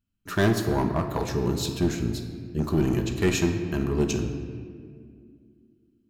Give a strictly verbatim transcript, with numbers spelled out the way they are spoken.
transform our cultural institutions, including education and religion.